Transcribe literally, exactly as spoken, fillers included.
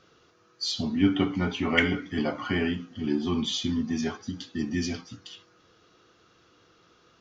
Son biotope naturel est la prairie et les zones semi-désertiques et désertiques.